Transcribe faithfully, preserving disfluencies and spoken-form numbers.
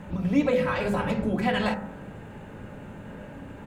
มึงรีบไปหาเอกสารให้กูแค่นั้นแหละ